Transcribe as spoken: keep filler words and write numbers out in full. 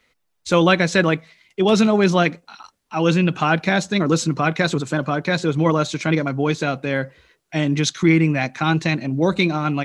So like I said, like it wasn't always like I was into podcasting or listening to podcasts. I was a fan of podcasts. It was more or less just trying to get my voice out there and just creating that content and working on like